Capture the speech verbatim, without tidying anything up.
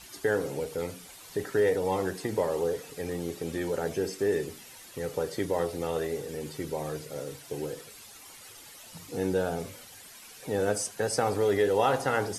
experiment with them to create a longer two-bar lick, and then you can do what I just did. You know, play two bars of melody and then two bars of the lick. And, uh, you know, that's, that sounds really good. A lot of times it's